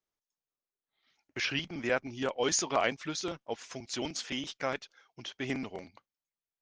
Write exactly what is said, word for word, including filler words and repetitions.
Beschrieben werden hier äußere Einflüsse auf Funktionsfähigkeit und Behinderung.